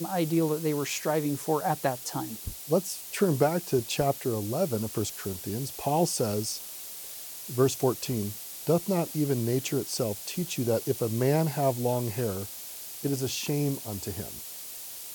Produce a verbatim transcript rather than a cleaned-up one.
ideal that they were striving for at that time. Let's turn back to chapter eleven of First Corinthians. Paul says, verse fourteen, "Doth not even nature itself teach you that if a man have long hair, it is a shame unto him?"